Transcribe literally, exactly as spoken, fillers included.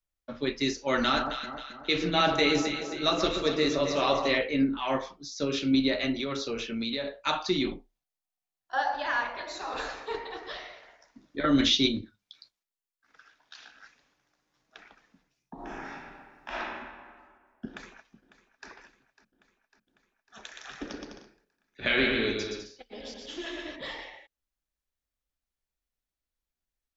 it or not. If not, there's lots of Witties also out there in our social media and your social media. Up to you. Uh, yeah, I can show. You're a machine. Very good.